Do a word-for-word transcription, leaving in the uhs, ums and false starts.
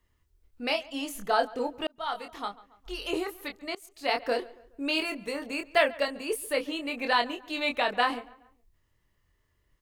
ਮੈਂ ਇਸ ਗੱਲ ਤੋਂ ਪ੍ਰਭਾਵਿਤ ਹਾਂ ਕੀ ਇਹ ਫਿਟਨੈਸ ਟਰੈਕਰ ਮੇਰੇ ਦਿਲ ਦੀ ਧੜਕਣ ਦੀ ਸਹੀ ਨਿਗਰਾਨੀ ਕਿਵੇਂ ਕਰਦਾ ਹੈ।